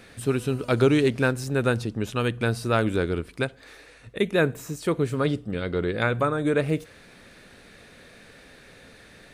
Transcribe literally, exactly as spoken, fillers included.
Soruyorsunuz Agaru'yu eklentisiz neden çekmiyorsun? Ama eklentisi daha güzel grafikler. Eklentisiz çok hoşuma gitmiyor Agaru'yu. Yani bana göre hack